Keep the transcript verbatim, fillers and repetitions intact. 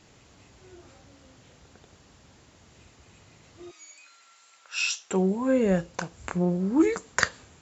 что это пульт